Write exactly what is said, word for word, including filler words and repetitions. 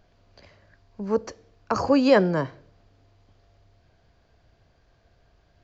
вот охуенно